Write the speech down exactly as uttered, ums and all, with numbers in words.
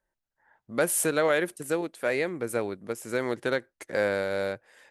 بس لو عرفت ازود في ايام بزود، بس زي ما قلت لك آه